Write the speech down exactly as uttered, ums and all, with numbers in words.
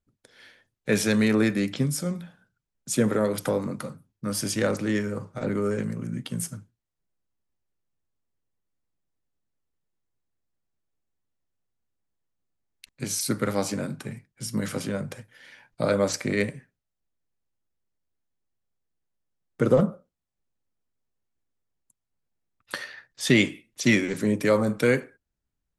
Es Emily Dickinson. Siempre me ha gustado un montón. No sé si has leído algo de Emily Dickinson. Es súper fascinante, es muy fascinante. Además que, ¿perdón? Sí, sí, definitivamente.